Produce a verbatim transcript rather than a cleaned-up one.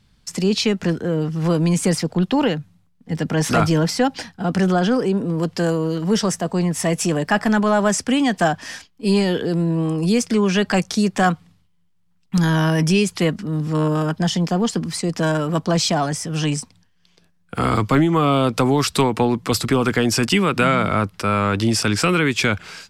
встрече в Министерстве культуры, это происходило да. все, предложил, вот вышел с такой инициативой. Как она была воспринята, и есть ли уже какие-то действия в отношении того, чтобы все это воплощалось в жизнь? Помимо того, что поступила такая инициатива да, от Дениса Александровича,